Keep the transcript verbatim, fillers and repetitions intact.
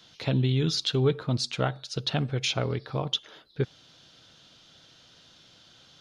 can be used to reconstruct the temperature record before